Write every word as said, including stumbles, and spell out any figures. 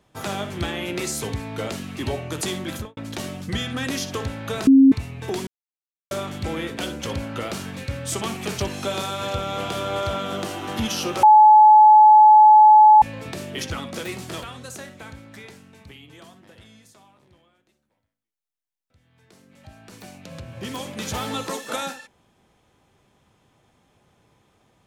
Meine Socken, die wacken ziemlich flott. Mit meinen Stocken und euer Jocker. So mancher Jocker ist schon da. Ich stand da hinten an der Seite, bin ich an der Isar Nordic. Ich mag nicht Schwammerbrücken.